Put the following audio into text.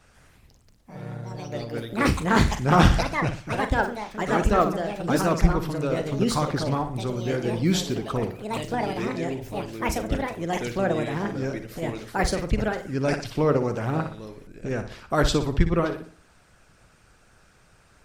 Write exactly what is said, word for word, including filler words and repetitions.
Uh, not very good. No, no. I thought, I thought, I thought, people, from the, I thought people from the, from the Caucasus Mountains over there, they're used to the cold. You like Florida weather, huh? Yeah. Yeah. All right, so for people, you like the Florida weather, huh? Yeah. yeah. All right, so for people, you like the Florida weather, huh? Yeah. All right, so for people,